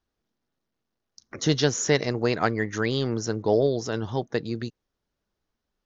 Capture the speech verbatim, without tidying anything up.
to just sit and wait on your dreams and goals and hope that you be